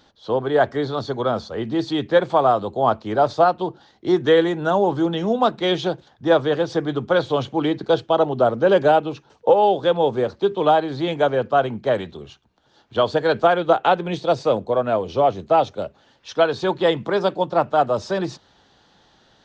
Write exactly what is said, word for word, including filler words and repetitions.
sobre a crise na segurança e disse ter falado com Akira Sato e dele não ouviu nenhuma queixa de haver recebido pressões políticas para mudar delegados ou remover titulares e engavetar inquéritos. Já o secretário da Administração, Coronel Jorge Tasca, esclareceu que a empresa contratada sem licença